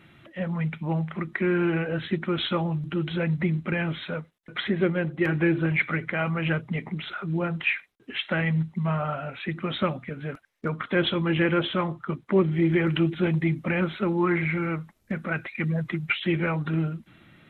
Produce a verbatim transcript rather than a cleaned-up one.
É muito bom porque a situação do desenho de imprensa, precisamente de há dez anos para cá, mas já tinha começado antes, está em muito má situação. Quer dizer, eu pertenço a uma geração que pôde viver do desenho de imprensa, hoje é praticamente impossível de,